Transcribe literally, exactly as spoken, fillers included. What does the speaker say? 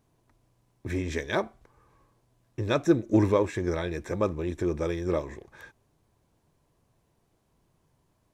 więzienia i na tym urwał się generalnie temat, bo nikt tego dalej nie drążył.